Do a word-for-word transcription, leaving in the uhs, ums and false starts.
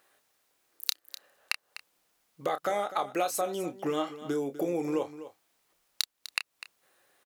Bakan a blasani nkula be o kongo nu lɔ.